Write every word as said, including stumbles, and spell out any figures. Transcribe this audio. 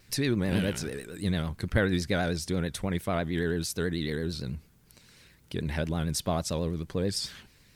too, man. Yeah. That's, you know, compared to these guys doing it twenty-five years, thirty years, and getting headlining spots all over the place.